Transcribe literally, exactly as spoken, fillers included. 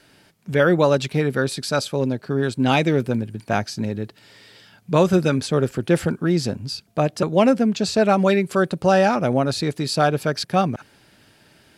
very well educated, very successful in their careers. Neither of them had been vaccinated. Both of them sort of for different reasons. But uh, one of them just said, I'm waiting for it to play out. I want to see if these side effects come.